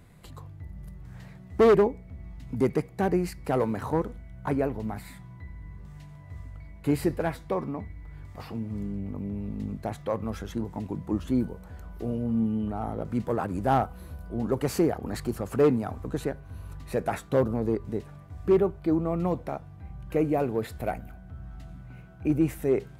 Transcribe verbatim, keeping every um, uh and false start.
Pero detectaréis que a lo mejor hay algo más, que ese trastorno, pues un, un trastorno obsesivo con compulsivo, una bipolaridad, un, lo que sea, una esquizofrenia, lo que sea, ese trastorno de, de... pero que uno nota que hay algo extraño y dice,